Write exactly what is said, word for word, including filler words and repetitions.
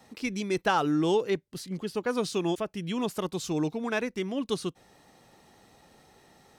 anche di metallo, e in questo caso sono fatti di uno strato solo, come una rete molto sottile.